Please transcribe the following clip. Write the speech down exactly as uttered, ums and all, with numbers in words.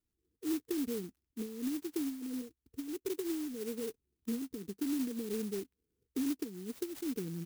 ഉൾക്കൊണ്ടും manage ചെയ്യാനുള്ള ഫലപ്രദമായ വഴികൾ ഞാൻ പഠിക്കുന്നുണ്ടെന്ന് അറിയുമ്പോൾ എനിക്ക് ആശ്വാസം തോന്നും.